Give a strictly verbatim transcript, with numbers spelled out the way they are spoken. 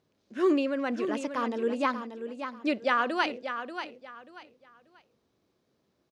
พรุ่งนี้มันวันหยุดราชการนะรู้หรือยังหยุดยาวด้วยยาวด้วยยาวด้วย